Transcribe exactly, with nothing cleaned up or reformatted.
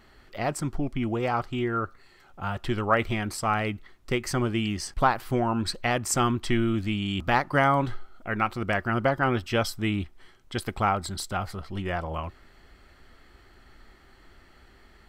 Add some Poolpie way out here uh, to the right hand side. Take some of these platforms, add some to the background, or not to the background. The background is just the just the clouds and stuff, so let's leave that alone.